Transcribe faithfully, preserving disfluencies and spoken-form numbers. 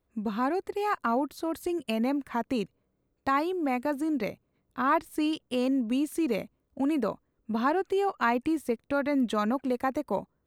ᱵᱷᱟᱨᱚᱛ ᱨᱮᱭᱟᱜ ᱟᱣᱩᱴᱥᱳᱨᱥᱤᱝ ᱮᱱᱮᱢ ᱠᱷᱟᱹᱛᱤᱨ ᱴᱟᱭᱤᱢ ᱢᱮᱜᱟᱡᱤᱱ ᱨᱮ ᱟᱨ ᱥᱤ ᱮᱱ ᱵᱤ ᱥᱤ ᱨᱮ ᱩᱱᱤ ᱫᱚ ᱵᱷᱟᱨᱚᱛᱤᱭᱚ ᱟᱭ ᱴᱤ ᱥᱮᱠᱴᱚᱨ ᱨᱮᱱ ᱡᱚᱱᱚᱠ ᱞᱮᱠᱟᱛᱮ ᱠᱚ